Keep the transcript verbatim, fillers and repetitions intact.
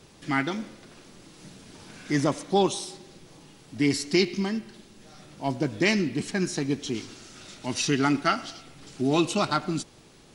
Madam, is of course the statement of the then Defence Secretary of Sri Lanka, who also happens